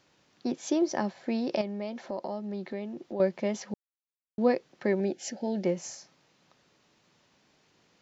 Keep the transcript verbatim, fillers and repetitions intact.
Its sims are free and meant for all migrant workers who work permit holders